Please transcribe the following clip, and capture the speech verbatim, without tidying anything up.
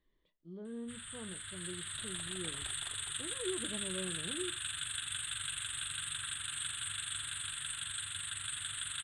learn from it, from these two years. When are you ever going to learn any?